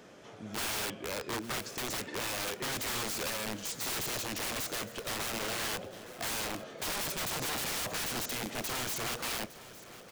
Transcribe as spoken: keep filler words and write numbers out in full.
that uh, it makes things like uh, images and C S S and JavaScript around the world. Um, and the special operations team continues to work on